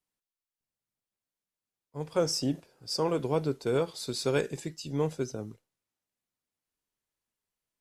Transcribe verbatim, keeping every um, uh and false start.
En principe, sans le droit d'auteur, ce serait effectivement faisable.